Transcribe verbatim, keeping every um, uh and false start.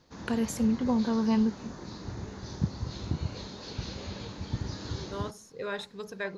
Parece ser muito bom, tava vendo aqui. Nossa, eu acho que você vai